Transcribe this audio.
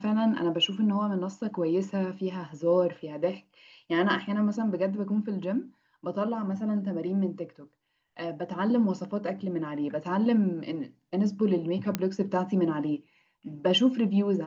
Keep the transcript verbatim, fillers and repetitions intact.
فعلًا أنا باشوف إن هو منصة كويسة فيها هزار، فيها ضحك، يعني أنا أحيانًا مثلًا بجد باكون في الgym باطلّع مثلًا تمارين من تيك توك، آآ باتعلّم وصفات أكل من عليه، باتعلّم إن إنسبل الmakeup looks بتاعتي من عليه، باشوف reviews